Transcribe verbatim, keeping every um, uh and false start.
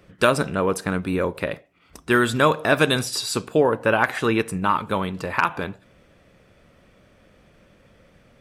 doesn't know it's going to be okay. There is no evidence to support that actually it's not going to happen.